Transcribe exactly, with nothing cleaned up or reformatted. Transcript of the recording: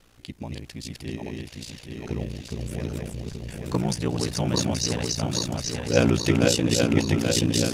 équipement d'électricité que l'on fait. Comment se déroule cette formation? Le technicien